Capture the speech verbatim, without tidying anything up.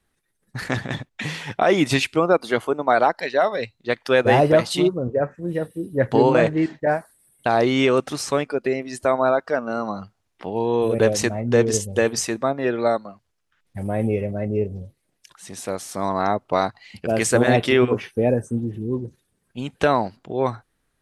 Aí, deixa eu te perguntar, tu já foi no Maraca já, velho? Já que tu é daí Já, já fui, pertinho? mano. Já fui, já fui. Já fui Pô, algumas é. vezes já. Tá aí outro sonho que eu tenho é visitar o Maracanã, mano. Pô, Pô, deve é ser, deve, maneiro, mano. deve ser maneiro lá, mano. É maneiro, é maneiro, mano. Sensação lá, pá. Eu fiquei Sensação, sabendo a que o. atmosfera, assim, do jogo. Então, pô.